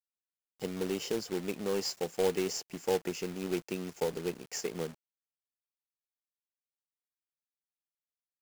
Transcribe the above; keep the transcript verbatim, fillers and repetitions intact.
and Malaysians will make noise for four days before patiently waiting for the next statement.